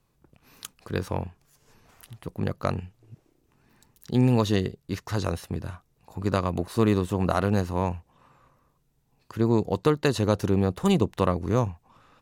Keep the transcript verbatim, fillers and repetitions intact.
그래서 조금 약간 읽는 것이 익숙하지 않습니다. 거기다가 목소리도 조금 나른해서, 그리고 어떨 때 제가 들으면 톤이 높더라고요.